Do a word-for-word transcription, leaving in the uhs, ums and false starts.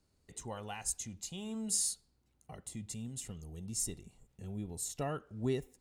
to our last two teams, our two teams from the Windy City. And we will start with